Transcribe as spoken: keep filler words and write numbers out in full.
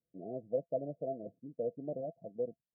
يعني انا اتفرجت عليه مثلا عشرين تلاتين مره واضحك برضه.